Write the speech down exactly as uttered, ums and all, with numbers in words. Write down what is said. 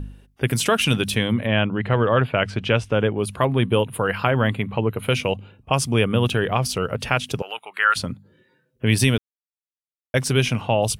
The construction of the tomb and recovered artifacts suggest that it was probably built for a high-ranking public official, possibly a military officer attached to the local garrison. The museum exhibition hall